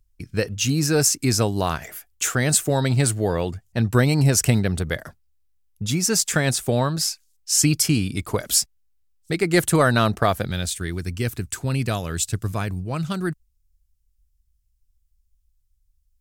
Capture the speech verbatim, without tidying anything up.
that Jesus is alive, transforming his world and bringing his kingdom to bear. Jesus transforms, C T equips. Make a gift to our nonprofit ministry with a gift of twenty dollars to provide one hundred